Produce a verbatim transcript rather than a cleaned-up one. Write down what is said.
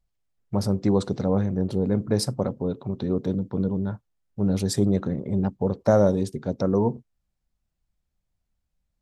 más antiguos que trabajen dentro de la empresa para poder, como te digo, tener, poner una, una reseña en, en la portada de este catálogo.